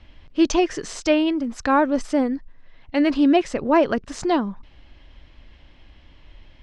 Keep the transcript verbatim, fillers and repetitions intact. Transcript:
He takes it stained and scarred with sin, and then he makes it white like the snow.